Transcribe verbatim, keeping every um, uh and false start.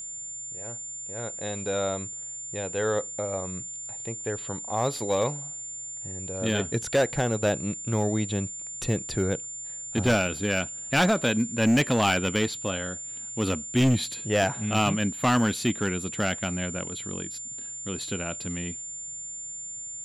Yeah, yeah, and um, yeah, they're um, I think they're from Oslo, and uh, yeah. it's got kind of that Norwegian tint to it. It um, does, yeah. Yeah, I thought that that Nikolai, the bass player, was a beast. Yeah. Mm-hmm. Um, and Farmer's Secret is a track on there that was really really stood out to me.